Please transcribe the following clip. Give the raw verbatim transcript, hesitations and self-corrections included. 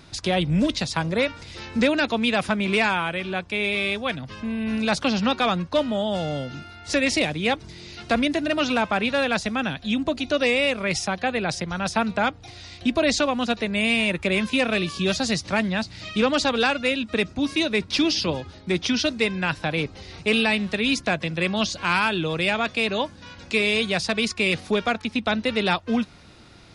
Es que hay mucha sangre de una comida familiar en la que, bueno, las cosas no acaban como se desearía. También tendremos la parida de la semana y un poquito de resaca de la Semana Santa, y por eso vamos a tener creencias religiosas extrañas y vamos a hablar del prepucio de Chuso, de Chuso de Nazaret. En la entrevista tendremos a Lorea Vaquero, que ya sabéis que fue participante de la última